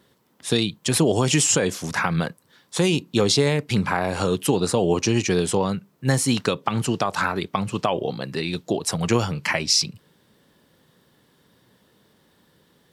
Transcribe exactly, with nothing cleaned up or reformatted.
所以就是我会去说服他们。所以有些品牌合作的时候，我就是觉得说那是一个帮助到他也帮助到我们的一个过程，我就会很开心。